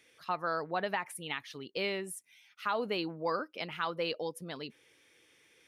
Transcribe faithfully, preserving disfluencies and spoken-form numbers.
cover what a vaccine actually is, how they work, and how they ultimately